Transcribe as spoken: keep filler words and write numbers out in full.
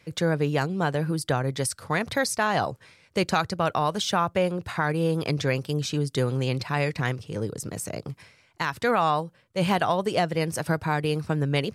Picture of a young mother whose daughter just cramped her style. They talked about all the shopping, partying, and drinking she was doing the entire time Kaylee was missing. After all, they had all the evidence of her partying from the many